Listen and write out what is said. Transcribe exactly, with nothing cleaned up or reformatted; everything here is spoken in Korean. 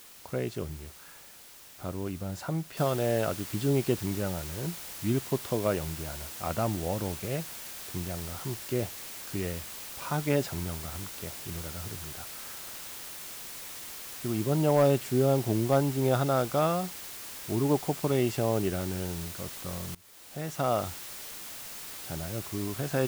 Crazy on You. 바로 이번 삼 편에 아주 비중 있게 등장하는 윌 포터가 연기하는 아담 워록의 등장과 함께 그의 파괴 장면과 함께 이 노래가 흐릅니다. 그리고 이번 영화의 주요한 공간 중에 하나가 오르고 코퍼레이션이라는 어떤 회사잖아요. 그 회사의